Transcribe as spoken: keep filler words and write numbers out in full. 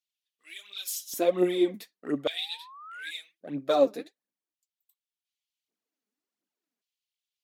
Rimless, semi-rimed, rebated, rim, and belted.